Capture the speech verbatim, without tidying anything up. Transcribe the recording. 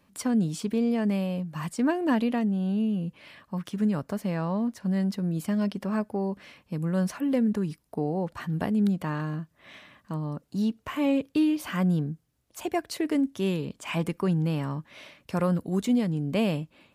이천이십일 년의 마지막 날이라니 어, 기분이 어떠세요? 저는 좀 이상하기도 하고 예, 물론 설렘도 있고 반반입니다. 어, 이팔일사 님 새벽 출근길 잘 듣고 있네요. 결혼 오 주년인데